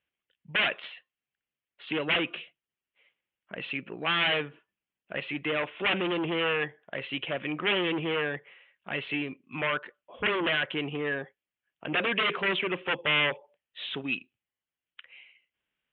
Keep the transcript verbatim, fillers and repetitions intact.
But see a like. I see the live. I see Dale Fleming in here. I see Kevin Gray in here. I see Mark Hornak in here. Another day closer to football. Sweet.